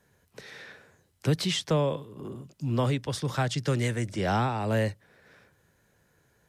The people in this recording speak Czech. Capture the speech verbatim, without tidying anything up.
Totižto mnohí poslucháči to nevedia, ale